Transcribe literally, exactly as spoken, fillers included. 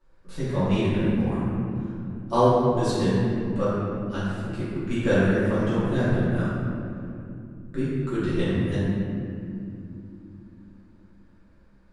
think I'll need it anymore. I'll visit it, but I think it would be better if I don't have him now. Be good to him and